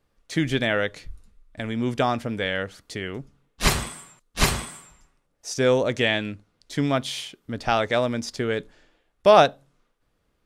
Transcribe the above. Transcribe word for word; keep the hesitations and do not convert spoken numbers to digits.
too generic, and we moved on from there to still, again, too much metallic elements to it, but